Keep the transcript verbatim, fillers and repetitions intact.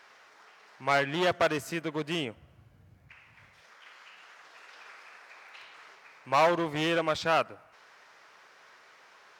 Marli Aparecida Godinho. Mauro Vieira Machado.